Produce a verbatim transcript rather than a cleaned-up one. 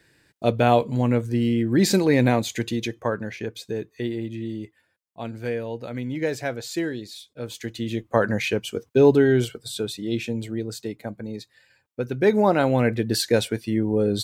about one of the recently announced strategic partnerships that A A G unveiled. I mean, you guys have a series of strategic partnerships with builders, with associations, real estate companies. But the big one I wanted to discuss with you was